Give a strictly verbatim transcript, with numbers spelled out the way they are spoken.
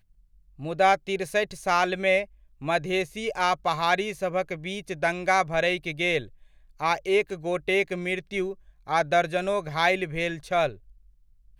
मुदा तिरसठि सालमे, मधेसी आ पहाड़ीसभक बीच दङ्गा भड़कि गेल आ एक गोटेक मृत्यु आ दर्जनो घाइल भेल छल।